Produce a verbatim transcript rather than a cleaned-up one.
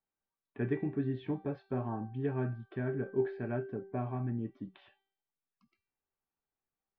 La décomposition passe par un biradical oxalate paramagnétique.